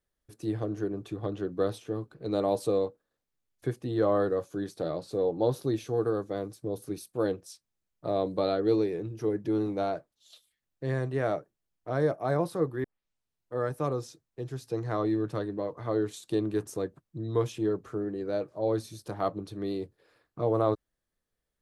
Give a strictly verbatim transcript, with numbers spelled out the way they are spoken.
fifty, one hundred, and two hundred breaststroke, and then also fifty yard of freestyle. So mostly shorter events, mostly sprints. Um, but I really enjoyed doing that. And yeah, I I also agree, or I thought it was interesting how you were talking about how your skin gets like mushy or pruny. That always used to happen to me uh, when I was